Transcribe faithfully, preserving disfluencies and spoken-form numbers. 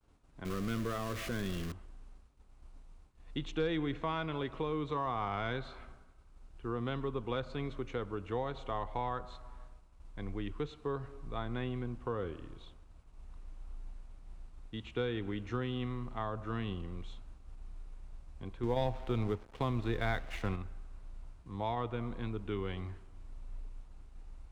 and remember our shame. Each day we finally close our eyes to remember the blessings which have rejoiced our hearts, and we whisper thy name in praise. Each day we dream our dreams, and too often with clumsy action mar them in the doing.